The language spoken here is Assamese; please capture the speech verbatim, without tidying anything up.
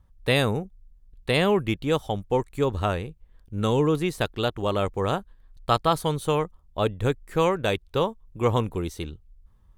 তেওঁ তেওঁৰ দ্বিতীয় সম্পৰ্কীয় ভাই নওৰোজী চাকলাটৱালাৰ পৰা টাটা চন্সৰ অধ্যক্ষৰ দায়িত্ব গ্ৰহণ কৰিছিল।